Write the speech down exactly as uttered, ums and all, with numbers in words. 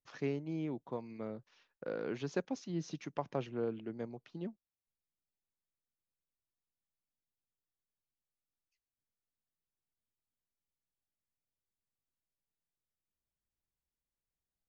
schizophrénie ou comme... euh, euh, je ne sais pas si, si tu partages le, le même opinion.